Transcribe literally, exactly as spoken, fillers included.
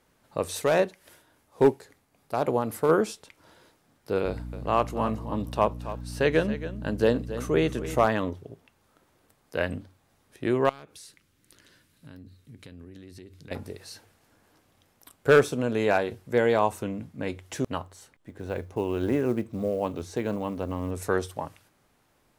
of thread, hook that one first, the large one on top second, and then create a triangle. Then few wraps, and you can release it like this. Personally, I very often make two knots because I pull a little bit more on the second one than on the first one.